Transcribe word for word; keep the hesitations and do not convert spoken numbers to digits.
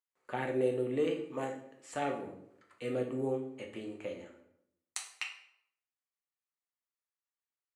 kar neno le ma Tsavo ema duong' e piny Kenya.